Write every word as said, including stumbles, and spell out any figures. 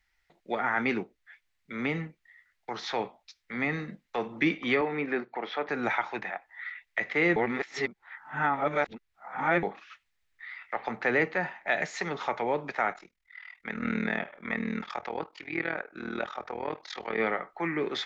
وأعمله من كورسات، من تطبيق يومي للكورسات اللي هاخدها، أتابع رقم ثلاثة، أقسم الخطوات بتاعتي من من خطوات كبيرة لخطوات صغيرة كل أسبوع.